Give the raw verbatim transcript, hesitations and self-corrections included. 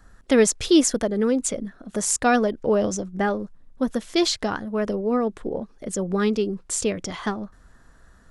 There is peace with an anointed of the scarlet oils of Bel, with the fish god where the whirlpool is a winding stair to hell.